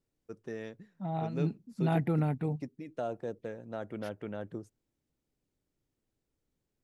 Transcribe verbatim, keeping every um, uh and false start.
होते हैं। हाँ, मतलब न- सोचो नाटू कि, नाटू। कितनी ताकत है, नाटू नाटू नाटू।